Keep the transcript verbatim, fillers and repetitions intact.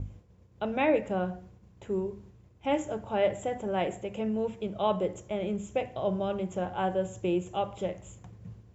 America too has acquired satellites that can move in orbit and inspect or monitor other space objects